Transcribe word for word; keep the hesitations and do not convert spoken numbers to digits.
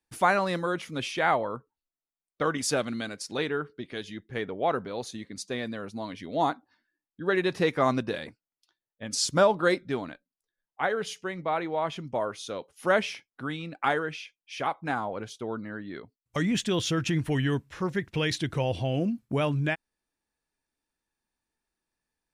Finally emerge from the shower thirty-seven minutes later because you pay the water bill so you can stay in there as long as you want. You're ready to take on the day and smell great doing it. Irish Spring Body Wash and Bar Soap. Fresh, green, Irish. Shop now at a store near you. Are you still searching for your perfect place to call home? Well, now